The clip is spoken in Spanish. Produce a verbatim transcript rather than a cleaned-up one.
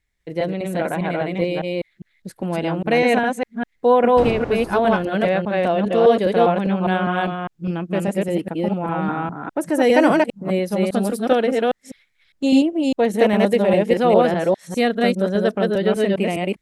ya administradora general de, pues como de la empresa, porque pues, ah bueno, no, no te había contado del todo, yo trabajo en una, una empresa que se dedica como a, pues que se dedica, no, eh, somos constructores, y, y pues tenemos diferentes obras, ¿cierto? Entonces de pronto yo sentiría